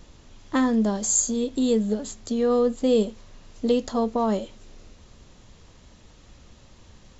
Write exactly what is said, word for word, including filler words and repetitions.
And she is still the little boy.